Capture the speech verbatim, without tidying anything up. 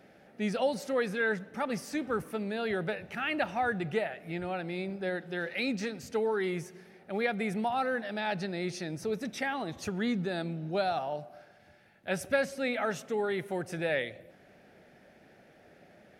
these old stories that are probably super familiar, but kind of hard to get, you know what I mean? They're, they're ancient stories, and we have these modern imaginations, so it's a challenge to read them well, especially our story for today.